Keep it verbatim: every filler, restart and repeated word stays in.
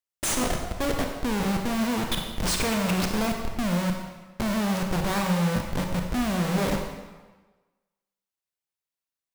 The strangers left me and he was the vine of the field.